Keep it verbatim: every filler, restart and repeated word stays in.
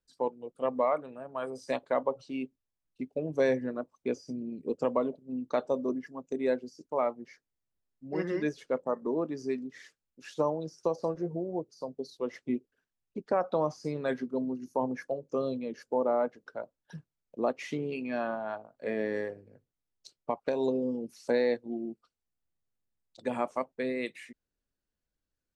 fora do meu trabalho, né? Mas assim acaba que que converge, né? Porque assim eu trabalho com catadores de materiais recicláveis. Muitos Uhum. desses catadores eles estão em situação de rua, que são pessoas que que catam assim, né? Digamos de forma espontânea, esporádica, latinha, é, papelão, ferro, garrafa P E T.